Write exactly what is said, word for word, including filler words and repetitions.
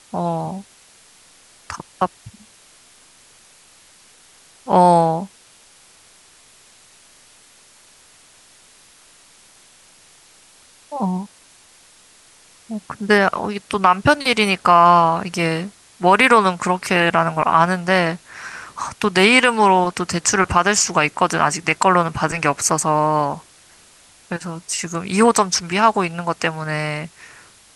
어, 답답, 어, 어. 어, 근데 어, 이게 또 남편 일이니까 이게 머리로는 그렇게라는 걸 아는데 아, 또 내 이름으로 또 대출을 받을 수가 있거든. 아직 내 걸로는 받은 게 없어서. 그래서 지금 이 호점 준비하고 있는 것 때문에